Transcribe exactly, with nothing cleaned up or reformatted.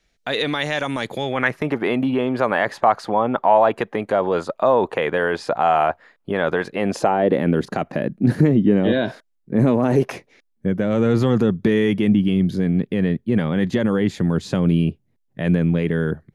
I, in my head, I'm like, well, when I think of indie games on the Xbox One, all I could think of was, oh, okay, there's, uh, you know, there's Inside and there's Cuphead, you know, yeah, you know, like those are the big indie games in in a you know in a generation where Sony and then later